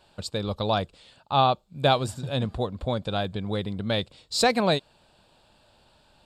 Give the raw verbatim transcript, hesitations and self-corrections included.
much they look alike. Uh, that was an important point that I had been waiting to make. Secondly,